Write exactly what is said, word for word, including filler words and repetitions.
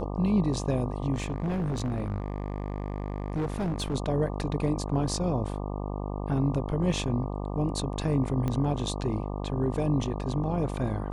What need is there that you should know his name? The offence was directed against myself, and the permission, once obtained from His Majesty, to revenge it is my affair.